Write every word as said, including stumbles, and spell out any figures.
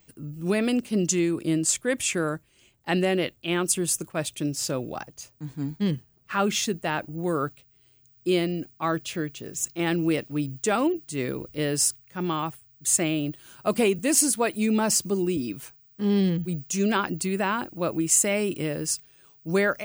women can do in Scripture, and then it answers the question, so what? Mm-hmm. Mm. How should that work in our churches? And what we don't do is come off saying, okay, this is what you must believe. Mm. We do not do that. What we say is, wherever